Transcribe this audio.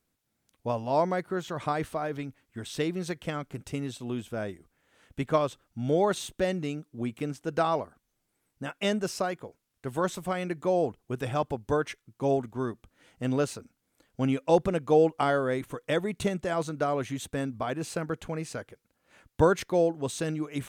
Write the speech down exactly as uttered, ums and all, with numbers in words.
While lawmakers are high-fiving, your savings account continues to lose value because more spending weakens the dollar. Now end the cycle. Diversify into gold with the help of Birch Gold Group. And listen, when you open a gold I R A, for every ten thousand dollars you spend by December twenty-second, Birch Gold will send you a